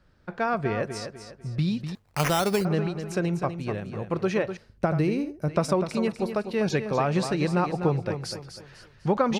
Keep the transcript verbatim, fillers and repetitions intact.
Jaká věc být a zároveň nebýt cenným papírem. Jo? Protože tady ta soudkyně v podstatě řekla, že se jedná o kontext. V okamžiku,